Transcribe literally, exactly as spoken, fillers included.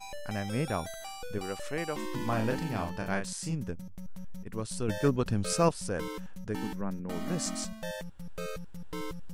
and I made out they were afraid of my letting out that I had seen them. It was Sir Gilbert himself said they could run no risks.